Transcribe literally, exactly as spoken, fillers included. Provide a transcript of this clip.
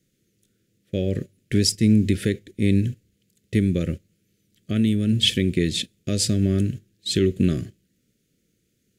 For twisting defect in timber, uneven shrinkage, असमान सिळुकना.